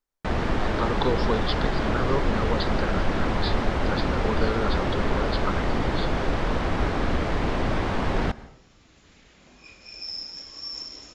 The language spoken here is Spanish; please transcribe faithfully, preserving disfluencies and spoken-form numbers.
El barco fue inspeccionado en aguas internacionales, tras el acuerdo de las autoridades marroquíes.